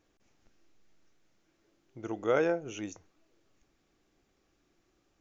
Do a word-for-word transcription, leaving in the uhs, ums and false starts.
другая жизнь